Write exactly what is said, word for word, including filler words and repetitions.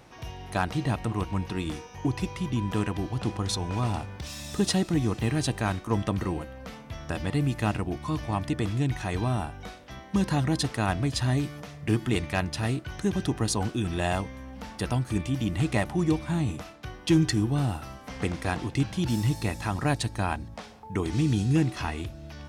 การที่ดาบตำรวจมนตรีอุทิศที่ดินโดยระบุวัตถุประสงค์ว่าเพื่อใช้ประโยชน์ในราชการกรมตำรวจแต่ไม่ได้มีการระบุข้อความที่เป็นเงื่อนไขว่าเมื่อทางราชการไม่ใช้หรือเปลี่ยนการใช้เพื่อวัตถุประสงค์อื่นแล้วจะต้องคืนที่ดินให้แก่ผู้ยกให้จึงถือว่าเป็นการอุทิศที่ดินให้แก่ทางราชการโดยไม่มีเงื่อนไข